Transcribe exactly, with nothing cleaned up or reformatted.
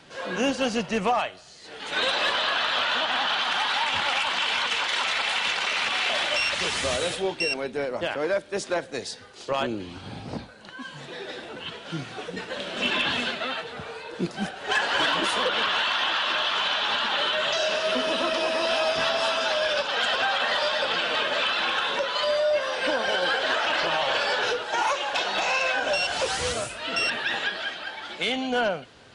This is a device. Right, let's walk in and we'll do it right. Yeah. So we left this, left this. Right. Mm. In uh,